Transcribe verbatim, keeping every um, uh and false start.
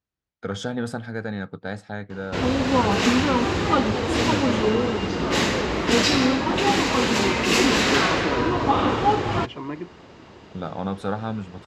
ترشح لي مثلا حاجة تانية، أنا كنت عايز حاجة كده. هو平常泡脚泡过油，我是没泡过泡脚，因为好好好。هشام ماجد. لا أنا بصراحة مش